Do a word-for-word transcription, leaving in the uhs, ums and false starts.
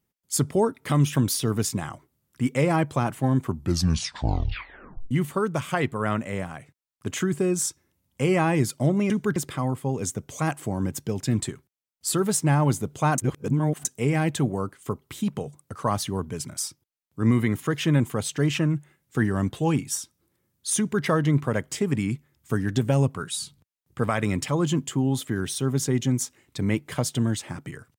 Support comes from ServiceNow, the A I platform for business trust. You've heard the hype around A I. The truth is, A I is only super as powerful as the platform it's built into. ServiceNow is the platform that allows A I to work for people across your business, removing friction and frustration for your employees, supercharging productivity for your developers, providing intelligent tools for your service agents to make customers happier.